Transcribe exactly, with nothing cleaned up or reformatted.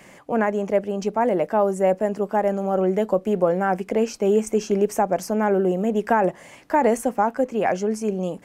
Una dintre principalele cauze pentru care numărul de copii bolnavi crește este și lipsa personalului medical, care să facă triajul zilnic.